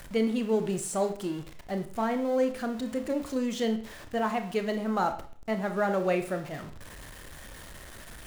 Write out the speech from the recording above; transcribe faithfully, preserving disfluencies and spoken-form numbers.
then he will be sulky and finally come to the conclusion that I have given him up and have run away from him.